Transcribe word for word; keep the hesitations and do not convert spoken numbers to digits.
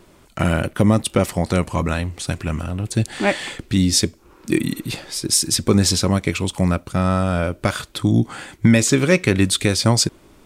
euh, comment tu peux affronter un problème, simplement. Là, tu sais. Ouais. Puis c'est C'est, c'est pas nécessairement quelque chose qu'on apprend euh, partout, mais c'est vrai que l'éducation, c'est